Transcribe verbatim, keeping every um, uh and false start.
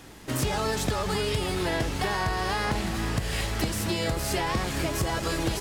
Делаю, чтобы иногда ты снился хотя бы мне.